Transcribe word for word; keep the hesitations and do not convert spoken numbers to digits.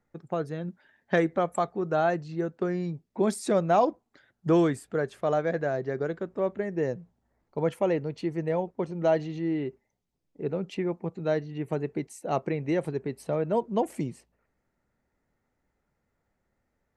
que eu tô fazendo é ir pra faculdade e eu tô em Constitucional dois, pra te falar a verdade. Agora que eu tô aprendendo. Como eu te falei, não tive nenhuma oportunidade de. Eu não tive a oportunidade de fazer petição, aprender a fazer petição. Eu não, não fiz.